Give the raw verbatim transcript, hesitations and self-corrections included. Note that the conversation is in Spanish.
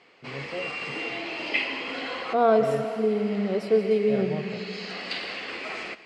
Ay, sí, eso es divino.